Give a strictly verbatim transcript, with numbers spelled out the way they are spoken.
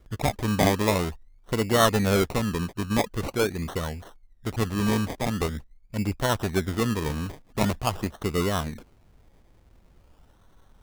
The captain bowed low, for the guard and their attendants did not prostrate themselves, but had remained standing, and departed with Zunderland down a passage to the right.